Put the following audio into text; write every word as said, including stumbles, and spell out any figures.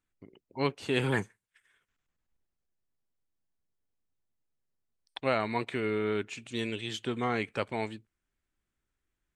Ok, ouais. Ouais, à moins que tu deviennes riche demain et que t'as pas envie.